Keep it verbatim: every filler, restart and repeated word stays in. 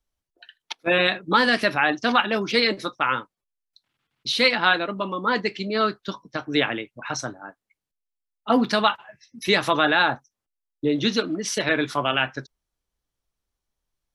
فماذا تفعل؟ تضع له شيئا في الطعام. الشيء هذا ربما مادة كيميائية تقضي عليه، وحصل هذا. أو تضع فيها فضلات، لأن جزء من السحر الفضلات.